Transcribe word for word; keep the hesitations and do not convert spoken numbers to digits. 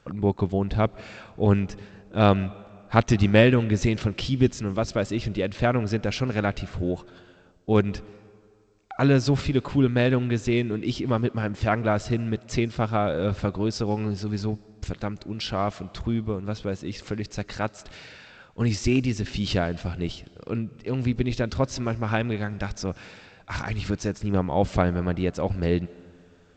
Brandenburg gewohnt habe und ähm, hatte die Meldungen gesehen von Kiebitzen und was weiß ich und die Entfernungen sind da schon relativ hoch und alle so viele coole Meldungen gesehen und ich immer mit meinem Fernglas hin mit zehnfacher äh, Vergrößerung, sowieso verdammt unscharf und trübe und was weiß ich, völlig zerkratzt und ich sehe diese Viecher einfach nicht und irgendwie bin ich dann trotzdem manchmal heimgegangen und dachte so, ach eigentlich wird es jetzt niemandem auffallen, wenn man die jetzt auch melden.